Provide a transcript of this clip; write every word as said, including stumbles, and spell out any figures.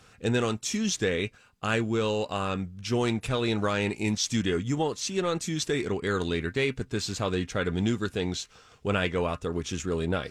And then on Tuesday, I will um, join Kelly and Ryan in studio. You won't see it on Tuesday. It'll air at a later date, but this is how they try to maneuver things when I go out there, which is really nice.